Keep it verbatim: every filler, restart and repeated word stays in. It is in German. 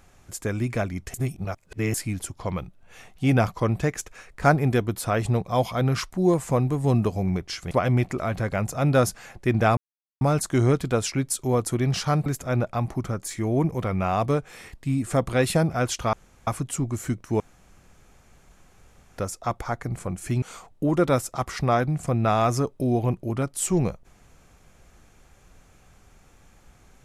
der Legalität nach dem Ziel zu kommen. Je nach Kontext kann in der Bezeichnung auch eine Spur von Bewunderung mitschwingen. Das war im Mittelalter ganz anders, denn damals gehörte das Schlitzohr zu den Schandtaten, ist eine Amputation oder Narbe, die Verbrechern als Strafe zugefügt wurde. Das Abhacken von Fingern oder das Abschneiden von Nase, Ohren oder Zunge.